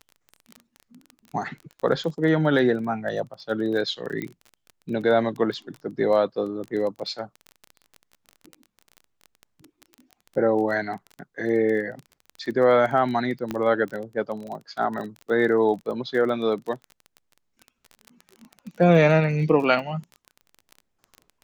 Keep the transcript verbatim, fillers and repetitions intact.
Bueno, por eso fue que yo me leí el manga ya para salir de eso y no quedarme con la expectativa de todo lo que iba a pasar. Pero bueno, eh, sí te voy a dejar, manito, en verdad que tengo que tomar un examen, pero podemos seguir hablando después. No hay ningún problema.